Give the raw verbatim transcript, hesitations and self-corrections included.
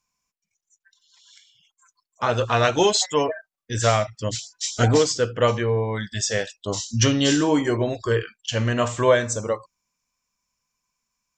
Ad, ad agosto, esatto, agosto è proprio il deserto. Giugno e luglio comunque c'è meno affluenza, però